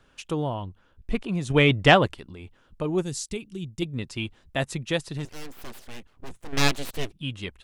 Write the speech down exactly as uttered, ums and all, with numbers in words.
along, picking his way delicately, but with a stately dignity that suggested his ancestry with the majesty of Egypt.